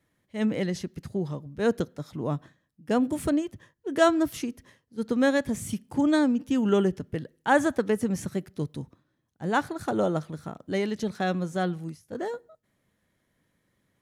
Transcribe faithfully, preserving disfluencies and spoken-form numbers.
הם אלה שפיתחו הרבה יותר תחלואה, גם גופנית וגם נפשית. זאת אומרת, הסיכון האמיתי הוא לא לטפל. אז אתה בעצם משחק טוטו. הלך לך, לא הלך לך. לילד שלך היה מזל והוא יסתדר,